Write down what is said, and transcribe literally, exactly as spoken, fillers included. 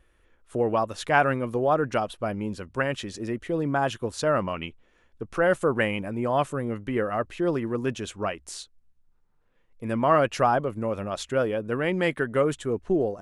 For while the scattering of the water drops by means of branches is a purely magical ceremony, the prayer for rain and the offering of beer are purely religious rites. In the Mara tribe of northern Australia, the rainmaker goes to a pool